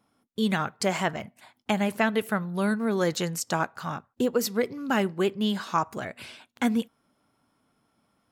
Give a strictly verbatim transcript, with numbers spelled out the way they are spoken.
Enoch to Heaven, and I found it from learn religions dot com. It was written by Whitney Hopler, and the